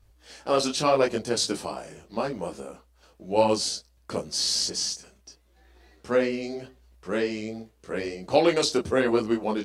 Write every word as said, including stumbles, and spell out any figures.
And as a child, I can testify, my mother was consistent. Praying, praying, praying, calling us to prayer whether we wanted